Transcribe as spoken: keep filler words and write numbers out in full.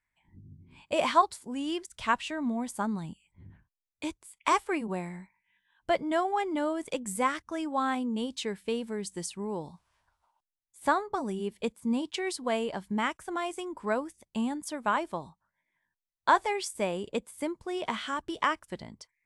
It helps leaves capture more sunlight. It's everywhere. But no one knows exactly why nature favors this rule. Some believe it's nature's way of maximizing growth and survival. Others say it's simply a happy accident,